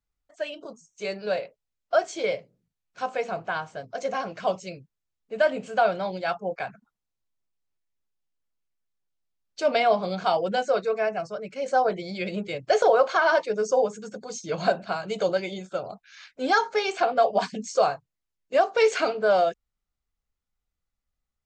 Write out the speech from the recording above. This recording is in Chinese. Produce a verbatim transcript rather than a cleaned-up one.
声音不止尖锐，而且它非常大声，而且它很靠近。你到底知道有那种压迫感吗？就没有很好。我那时候我就跟他讲说，你可以稍微离远一点，但是我又怕他觉得说我是不是不喜欢他，你懂那个意思吗？你要非常的婉转，你要非常的